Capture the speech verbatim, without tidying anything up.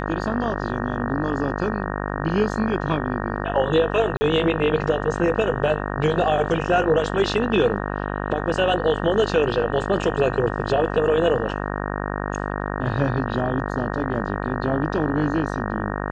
Yemekleri sen dağıtacaksın yani. Bunlar zaten biliyorsun diye tahmin ediyorum. Ya onu yaparım. Düğün yemeğinde yemek dağıtmasını yaparım. Ben düğünde alkoliklerle uğraşma işini diyorum. Bak mesela ben Osman'ı da çağıracağım. Osman çok güzel kıvırtır. Cavit kadar oynar onu. Cavit zaten gelecek ya. Cavit organize etsin düğünü.